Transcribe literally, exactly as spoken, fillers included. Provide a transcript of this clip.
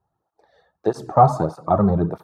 This process automated the